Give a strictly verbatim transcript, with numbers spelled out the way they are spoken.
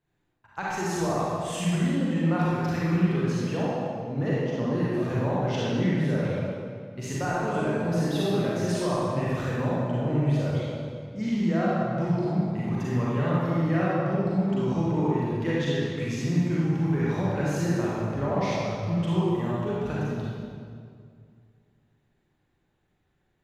Accessoire sublime d'une marque très connue de récipients, mais qui n'en est vraiment jamais eu l'usage. Et c'est pas à cause de la conception de l'accessoire, mais vraiment de mon usage. Il y a beaucoup, écoutez-moi bien, il y a beaucoup de robots et de gadgets de cuisine que vous pouvez remplacer par une planche, un couteau et un peu de pratique.